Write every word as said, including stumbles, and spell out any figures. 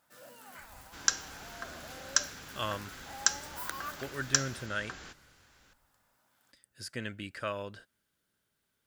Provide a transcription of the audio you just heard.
Um, what we're doing tonight is going to be called